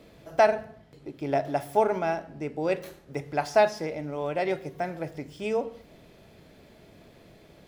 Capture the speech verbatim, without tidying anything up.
Que la, la forma de poder desplazarse en los horarios que están restringidos